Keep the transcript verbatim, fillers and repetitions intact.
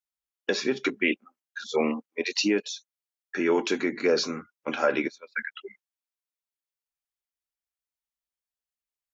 Es wird gebeten, gesungen, meditiert, Peyote gegessen und heiliges Wasser getrunken.